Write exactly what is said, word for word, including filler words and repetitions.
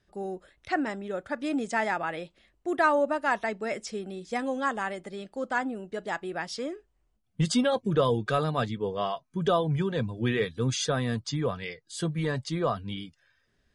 ကိုထပ်မံပြီးထွက်ပြေးနေကြရပါတယ်။ပူတာအိုဘက်ကတိုက်ပွဲအခြေအနေရန်ကုန်ကလာတဲ့သတင်းကိုသားညွန့်ပြောပြပေးပါရှင်။မြစ်ကြီးနားပူတာအိုကားလမ်းမကြီးပေါ်ကပူတာအိုမြို့နဲ့မဝေးတဲ့လုံရှာယန်ကျေးရွာနဲ့စွန်ပီယန်ကျေးရွာနီး